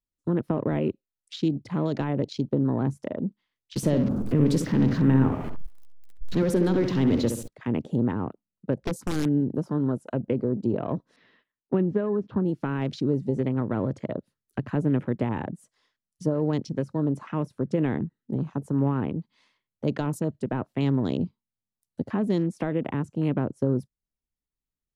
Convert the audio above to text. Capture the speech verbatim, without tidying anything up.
when it felt right, she'd tell a guy that she'd been molested. She said it would just kind of come out. There was another time it just kind of came out, but this one, this one was a bigger deal. When Zoe was twenty-five, she was visiting a relative, a cousin of her dad's. Zoe went to this woman's house for dinner. They had some wine. They gossiped about family. The cousin started asking about Zoe's